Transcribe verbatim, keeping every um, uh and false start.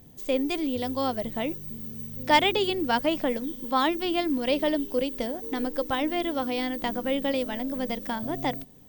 செந்தில் இளங்கோ அவர்கள் கரடியின் வகைகளும் வாழ்வியல் முறைகளும் குறித்து நமக்கு பல்வேறு வகையான தகவல்களை வழங்குவதற்காக தற்போது